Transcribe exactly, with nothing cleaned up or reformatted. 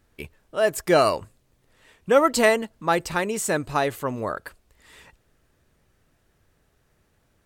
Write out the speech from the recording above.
Let's go. Number ten, my tiny senpai from work.